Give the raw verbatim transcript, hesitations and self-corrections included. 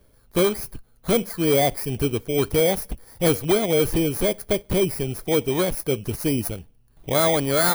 First, Hunt's reaction to the forecast, as well as his expectations for the rest of the season. Well, when you're out